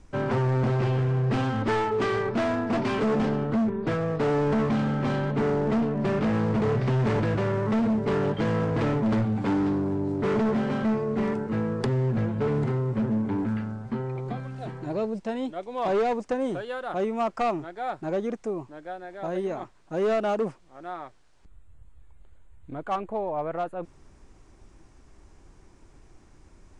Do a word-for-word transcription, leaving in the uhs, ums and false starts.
Naga bultani, ayya bultani, ayyu makam, naga jirtu, ayya, ayya naru. Makanko abarra